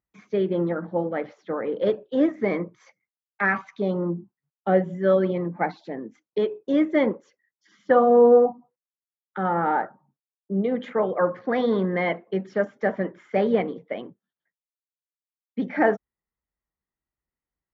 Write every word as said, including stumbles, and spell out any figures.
stating your whole life story. It isn't asking a zillion questions. It isn't so uh, neutral or plain that it just doesn't say anything. Because